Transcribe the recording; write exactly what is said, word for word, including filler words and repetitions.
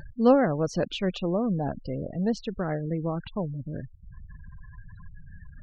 Laura was at church alone that day, and Mister Brierly walked home with her.